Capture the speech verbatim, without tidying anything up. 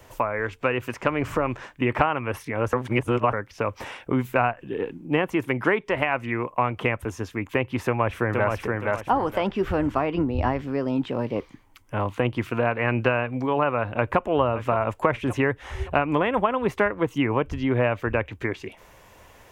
fires, but if it's coming from The Economist, you know, that's gets the work. So we've uh, Nancy, it's been great to have you on campus this week. Thank you so much for investing. So much for investing. Oh, thank you for inviting me. I've really enjoyed it. Oh, thank you for that. And uh, we'll have a, a couple of, uh, of questions here. Uh, Milena, why don't we start with you? What did you have for Doctor Piercy?